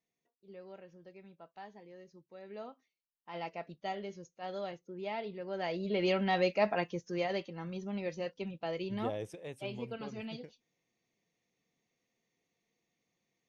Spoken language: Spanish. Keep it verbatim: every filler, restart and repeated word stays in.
Y luego resultó que mi papá salió de su pueblo a la capital de su estado a estudiar y luego de ahí le dieron una beca para que estudiara de que en la misma universidad que mi Ya padrino. es, es Y un ahí se montón. conocieron ellos.